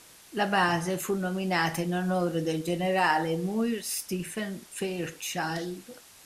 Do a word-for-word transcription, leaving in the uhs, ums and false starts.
La base fu nominata in onore del generale Muir Stephen Fairchild.